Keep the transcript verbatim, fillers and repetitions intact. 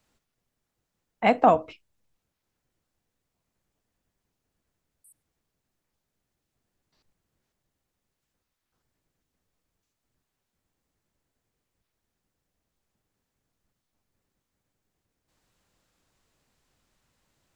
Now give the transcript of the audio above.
É top.